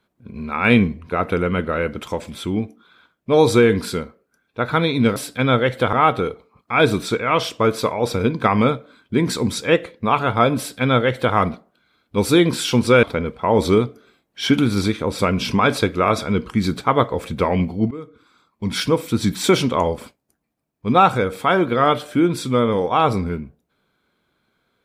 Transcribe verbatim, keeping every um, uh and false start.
Nein, gab der Lämmergeier betroffen zu. No, sagen sie, da kann ich Ihnen einer rechte rate. Also zuerst bald zu außer hingamme, links ums Eck, nachher Hans einer rechte Hand. Noch sagen Sie schon selbst eine Pause, schüttelte sich aus seinem Schmalzerglas eine Prise Tabak auf die Daumengrube und schnupfte sie zischend auf. Und nachher, Pfeilgrad, führen zu deiner Oasen hin.